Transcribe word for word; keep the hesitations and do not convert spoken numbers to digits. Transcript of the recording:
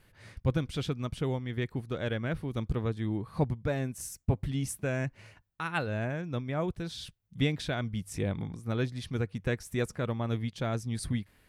Potem przeszedł na przełomie wieków do R M F-u, tam prowadził hop bands, poplistę, ale no miał też większe ambicje. Znaleźliśmy taki tekst Jacka Romanowicza z Newsweek,